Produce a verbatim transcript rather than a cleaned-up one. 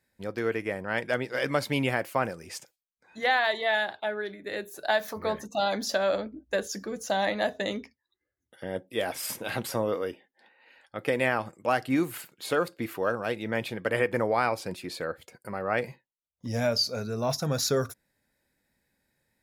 You'll do it again, right? I mean, it must mean you had fun at least. Yeah, yeah, I really did. I forgot yeah. the time, so that's a good sign, I think. Uh, yes, absolutely. Okay, now, Black, you've surfed before, right? You mentioned it, but it had been a while since you surfed. Am I right? Yes, uh, the last time I surfed